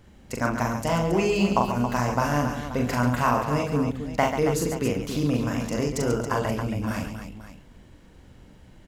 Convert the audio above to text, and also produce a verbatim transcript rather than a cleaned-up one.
กิจกรรมกลางแจ้งวิ่งออกกำลังกายบ้างเป็นครั้งคราวเพื่อให้คุณแตกได้รู้สึกเปลี่ยนที่ใหม่ๆจะได้เจออะไรใหม่ๆ